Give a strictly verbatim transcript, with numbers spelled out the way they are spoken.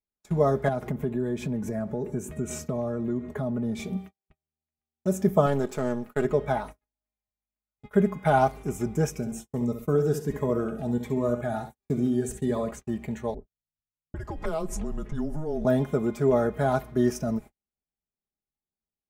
two-wire path configuration example is the star-loop combination. Let's define the term critical path. The critical path is the distance from the furthest decoder on the two-wire path to the E S P L X D controller. Critical paths limit the overall length of the two-wire path based on